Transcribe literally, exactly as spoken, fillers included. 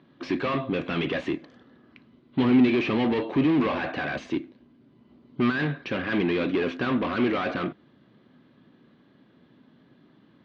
مکسیکا بفهمی کسید. مهم اینه که شما با کدوم راحت تر هستید. من چون همین رو یاد گرفتم با همین راحتم